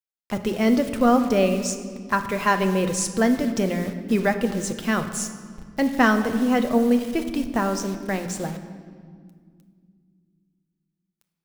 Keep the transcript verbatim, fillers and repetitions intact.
At the end of twelve days, after having made a splendid dinner, he reckoned his accounts and found that he had only fifty thousand francs left.